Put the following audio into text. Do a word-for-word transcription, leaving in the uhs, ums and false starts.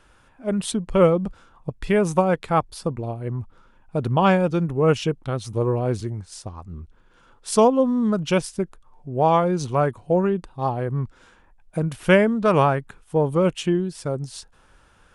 and superb, appears thy cap sublime, admired and worshipped as the rising sun, solemn, majestic, wise like hoary time, and famed alike for virtue, sense,